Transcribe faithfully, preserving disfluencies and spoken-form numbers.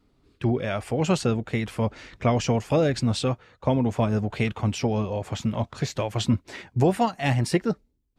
Du er forsvarsadvokat for Claus Hjort Frederiksen, og så kommer du fra advokatkontoret Offersen og Christoffersen. Hvorfor er han sigtet?